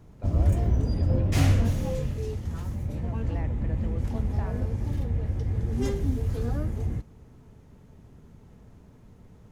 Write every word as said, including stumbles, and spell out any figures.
Claro, pero te voy contando.